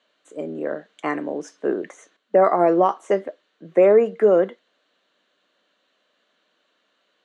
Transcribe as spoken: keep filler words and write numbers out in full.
in your animal's foods. There are lots of very good